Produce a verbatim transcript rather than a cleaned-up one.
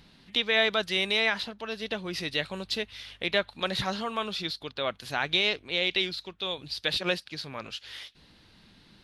Generative AI বা gen AI আসার পরে যেটা হয়েছে যে এখন হচ্ছে এটা মানে সাধারণ মানুষ ইউজ করতে পারতেছে, আগে এআইটা ইউজ করতো স্পেশালাইজড কিছু মানুষ।